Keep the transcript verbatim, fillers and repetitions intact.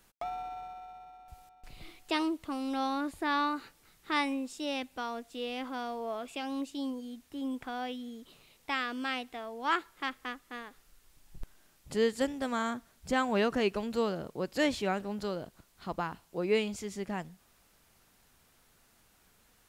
将铜锣烧和蟹堡结合，我相信一定可以大卖的哇哈哈哈！这是真的吗？这样我又可以工作了，我最喜欢工作了。好吧，我愿意试试看。